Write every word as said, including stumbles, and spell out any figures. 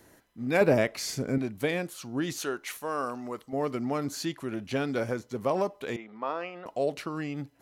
NetX, an advanced research firm with more than one secret agenda, has developed a mind-altering